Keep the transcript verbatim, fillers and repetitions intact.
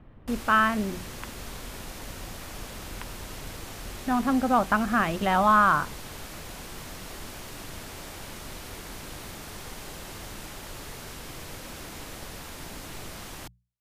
พี่ป้านน้องทำกระเป๋าตังค์หายอีกแล้วอ่ะ